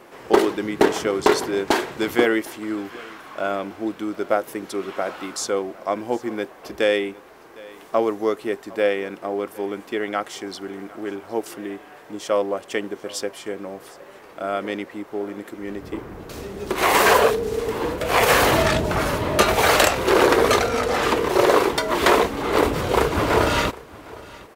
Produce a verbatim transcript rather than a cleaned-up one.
all of the media shows is the, the very few um, who do the bad things or the bad deeds. So I'm hoping that today, our work here today and our volunteering actions will, will hopefully, inshallah, change the perception of uh, many people in the community.